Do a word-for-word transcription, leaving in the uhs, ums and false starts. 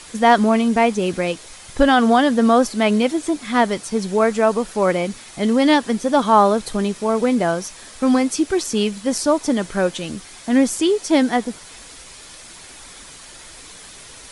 That morning by daybreak, put on one of the most magnificent habits his wardrobe afforded, and went up into the hall of twenty-four windows, from whence he perceived the Sultan approaching, and received him at the